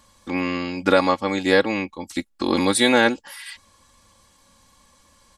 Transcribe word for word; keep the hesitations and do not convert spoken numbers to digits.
un drama familiar, un conflicto emocional